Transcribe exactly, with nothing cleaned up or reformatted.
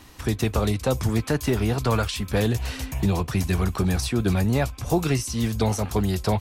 prêtés par l'État pouvaient atterrir dans l'archipel. Une reprise des vols commerciaux de manière progressive dans un premier temps